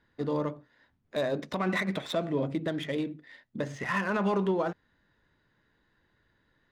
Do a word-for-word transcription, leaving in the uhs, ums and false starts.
اداره. آه، طبعا دي حاجه تحسب له، اكيد ده مش عيب. بس هل انا برضو